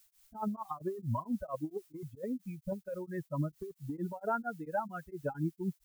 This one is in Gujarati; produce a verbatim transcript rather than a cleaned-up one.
રાજસ્થાનમાં આવેલ માઉન્ટ આબુ એ જૈન તીર્થંકરોને સમર્પિત દેલવાડાના દેરા માટે જાણીતું